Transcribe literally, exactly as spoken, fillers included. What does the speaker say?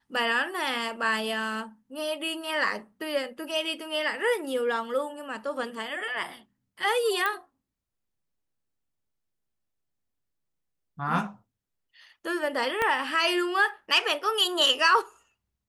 Bài đó là bài ờ, nghe đi nghe lại, tuy là tôi nghe đi tôi nghe lại rất là nhiều lần luôn nhưng mà tôi vẫn thấy nó rất là ế gì á. Hả? Tôi vẫn thấy rất là hay luôn á. Nãy bạn có nghe nhạc không?